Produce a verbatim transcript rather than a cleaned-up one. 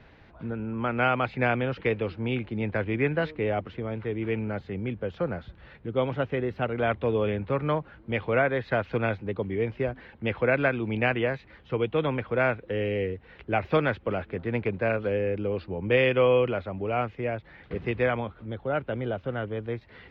nada más y nada menos que dos mil quinientas viviendas, que aproximadamente viven unas seis mil personas. Lo que vamos a hacer es arreglar todo el entorno, mejorar esas zonas de convivencia, mejorar las luminarias, sobre todo mejorar eh, las zonas por las que tienen que entrar eh, los bomberos, las ambulancias, etcétera, mejorar también las zonas verdes.